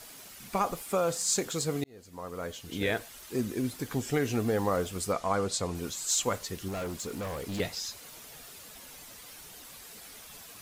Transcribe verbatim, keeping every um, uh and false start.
about the first six or seven years of my relationship. Yeah. It, it was the conclusion of me and Rose was that I was someone that sweated loads at night. Yes.